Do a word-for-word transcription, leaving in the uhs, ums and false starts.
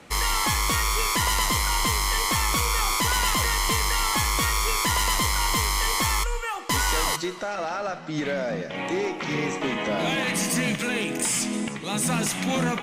D J tá lá, la piranha, tem que respeitar. É, D J Blinks, lança as porra